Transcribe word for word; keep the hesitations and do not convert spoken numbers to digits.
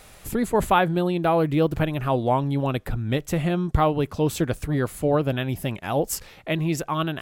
Three, four, five million dollar deal, depending on how long you want to commit to him, probably closer to three or four than anything else. And he's on an